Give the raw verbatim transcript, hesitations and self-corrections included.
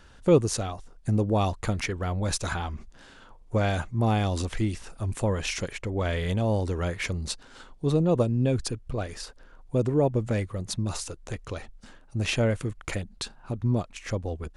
Further south, in the wild country round Westerham, where miles of heath and forest stretched away in all directions, was another noted place where the robber vagrants mustered thickly, and the Sheriff of Kent had much trouble with